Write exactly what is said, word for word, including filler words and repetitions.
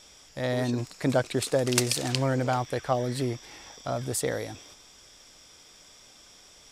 and conduct your studies and learn about the ecology of this area.